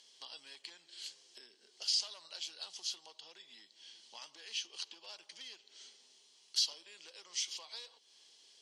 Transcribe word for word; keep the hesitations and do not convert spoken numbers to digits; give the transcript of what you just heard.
أماكن الصلاة من أجل الأنفس المطهرية، وعم بيعيشوا اختبار كبير، صايرين لإلهم شفعاء.